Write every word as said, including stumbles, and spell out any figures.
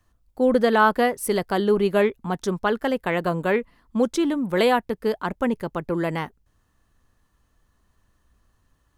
கூடுதலாக, சில கல்லூரிகள் மற்றும் பல்கலைக்கழகங்கள் முற்றிலும் விளையாட்டுக்கு அர்ப்பணிக்கப்பட்டுள்ளன.